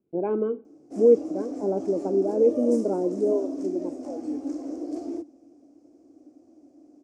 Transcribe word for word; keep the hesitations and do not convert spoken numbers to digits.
El programa muestra a las localidades en un radio de Marconi.